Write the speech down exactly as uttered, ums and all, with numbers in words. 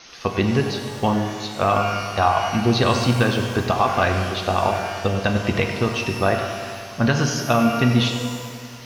verbindet und äh, ja, wo sie auch sieht, welcher Bedarf eigentlich da auch äh, damit gedeckt wird, ein Stück weit. Und das ist, ähm, finde ich,